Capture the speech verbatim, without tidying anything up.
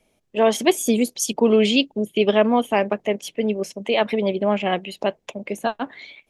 Genre, je sais pas si c'est juste psychologique ou c'est vraiment, ça impacte un petit peu niveau santé. Après, bien évidemment, j'en abuse pas tant que ça.